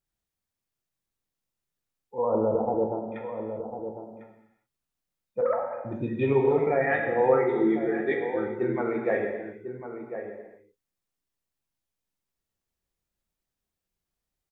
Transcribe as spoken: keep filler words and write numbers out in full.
ولا لا حاجة تانية ولا لا حاجة تانية. بتديله جملة يعني هو يبريدكت الكلمة اللي جاية الكلمة اللي جاية